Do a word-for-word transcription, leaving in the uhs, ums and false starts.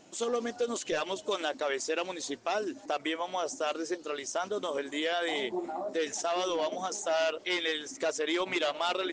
Solamente nos quedamos con la cabecera municipal. También vamos a estar descentralizándonos. El día de, del sábado vamos a estar en el caserío Miramar